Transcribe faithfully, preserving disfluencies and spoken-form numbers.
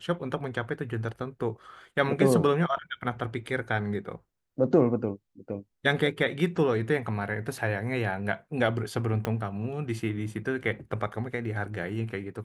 workshop untuk mencapai tujuan tertentu yang mungkin Betul, sebelumnya orang nggak pernah terpikirkan gitu. betul, betul, betul. Yang kayak kayak gitu loh, itu yang kemarin itu sayangnya ya nggak nggak ber- seberuntung kamu di sini di situ kayak tempat kamu kayak dihargai kayak gitu